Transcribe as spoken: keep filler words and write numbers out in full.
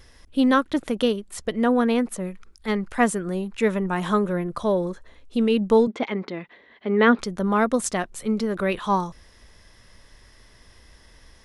He knocked at the gates, but no one answered, and presently, driven by hunger and cold, he made bold to enter, and mounted the marble steps into the great hall.